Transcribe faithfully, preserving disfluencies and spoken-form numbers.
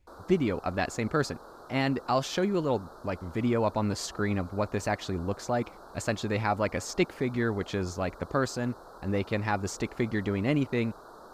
video of that same person. And I'll show you a little like video up on the screen of what this actually looks like. Essentially, they have like a stick figure, which is like the person, and they can have the stick figure doing anything.